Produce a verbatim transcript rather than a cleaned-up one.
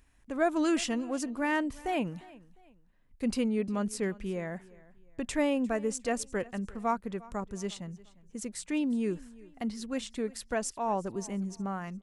The Revolution was a grand thing, continued Monsieur Pierre, betraying by this desperate and provocative proposition his extreme youth and his wish to express all that was in his mind.